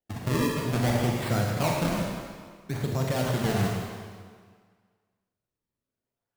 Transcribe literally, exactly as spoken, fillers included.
This is the podcast.